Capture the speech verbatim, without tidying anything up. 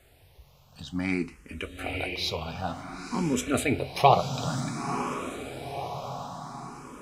is made into products, so I have almost nothing but product.